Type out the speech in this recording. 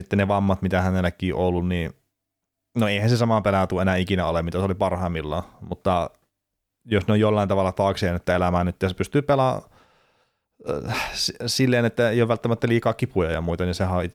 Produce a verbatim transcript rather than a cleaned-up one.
sitten ne vammat, mitä hänelläkin on ollut, niin no eihän se sama pelätu enää ikinä ole, mitä se oli parhaimmillaan, mutta jos ne on jollain tavalla taakse jäänyt elämään nyt ja se pystyy pelaamaan silleen, että ei ole välttämättä liikaa kipuja ja muita, niin sehän on